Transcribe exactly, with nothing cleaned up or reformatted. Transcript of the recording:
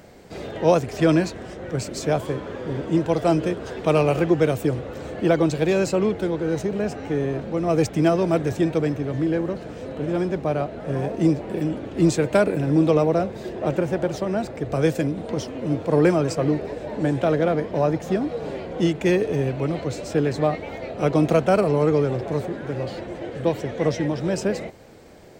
o adicciones, pues se hace importante para la recuperación. Y la Consejería de Salud, tengo que decirles que bueno, ha destinado más de ciento veintidós mil euros precisamente para eh, in, in, insertar en el mundo laboral a trece personas que padecen pues, un problema de salud mental grave o adicción y que eh, bueno, pues se les va a contratar a lo largo de los, de los doce próximos meses.